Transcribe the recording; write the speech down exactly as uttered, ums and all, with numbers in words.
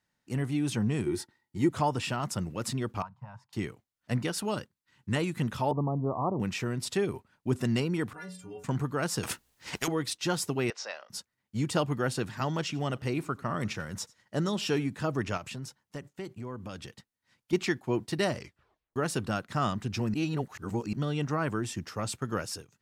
Interviews or news, you call the shots on what's in your podcast queue. And guess what? Now you can call them on your auto insurance too with the Name Your Price tool from Progressive. It works just the way it sounds. You tell Progressive how much you want to pay for car insurance, and they'll show you coverage options that fit your budget. Get your quote today. Progressive dot com to join the eight million drivers who trust Progressive.